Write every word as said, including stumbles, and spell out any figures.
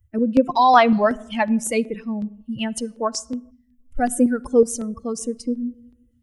"I would give all I'm worth to have you safe at home," he answered hoarsely, pressing her closer and closer to him.